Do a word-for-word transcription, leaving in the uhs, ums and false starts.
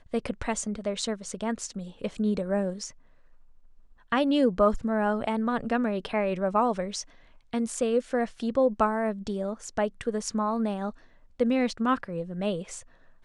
they could press into their service against me if need arose. I knew both Moreau and Montgomery carried revolvers, and save for a feeble bar of deal spiked with a small nail, the merest mockery of a mace,